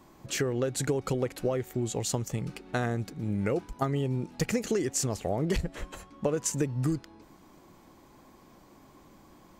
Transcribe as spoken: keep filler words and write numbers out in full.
Sure, let's go collect waifus or something. And nope. I mean, technically it's not wrong, but it's the good